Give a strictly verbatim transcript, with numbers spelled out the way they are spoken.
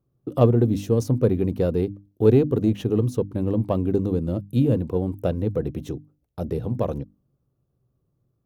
അവരുടെ വിശ്വാസം പരിഗണിക്കാതെ ഒരേ പ്രതീക്ഷകളും സ്വപ്നങ്ങളും പങ്കിടുന്നുവെന്ന് ഈ അനുഭവം തന്നെ പഠിപ്പിച്ചു, അദ്ദേഹം പറഞ്ഞു.